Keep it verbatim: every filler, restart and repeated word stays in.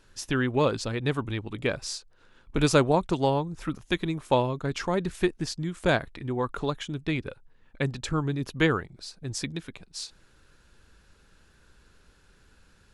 His theory was I had never been able to guess. But as I walked along through the thickening fog, I tried to fit this new fact into our collection of data and determine its bearings and significance.